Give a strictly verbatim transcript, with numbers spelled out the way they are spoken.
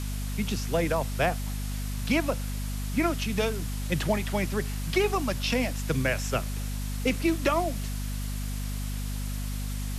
You just laid off that one. Give it. You know what you do in twenty twenty-three? Give them a chance to mess up. If you don't,